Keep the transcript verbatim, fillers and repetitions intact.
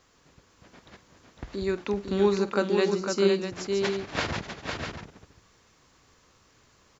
ютуб музыка для детей